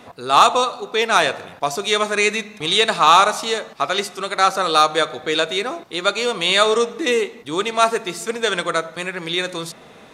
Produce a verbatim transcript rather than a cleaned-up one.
ලාභ උපේන ආයතනය. පසුගිය වසරේදීත් මිලියන හාරසිය හතළිස් තුනකට ආසන්න ලාභයක් උපයලා තියෙනවා. ඒ වගේම මේ අවුරුද්දේ ජූනි මාසේ තිස් වෙනිදා වෙනකොටත් මෙන්නට මිලියන තුන්සිය